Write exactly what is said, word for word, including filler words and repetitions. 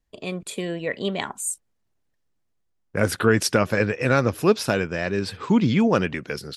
into your emails. That's great stuff. And and on the flip side of that is, who do you want to do business